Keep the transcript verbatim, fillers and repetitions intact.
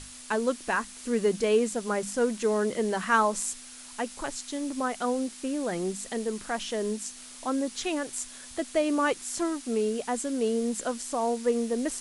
I looked back through the days of my sojourn in the house. I questioned my own feelings and impressions on the chance that they might serve me as a means of solving the mystery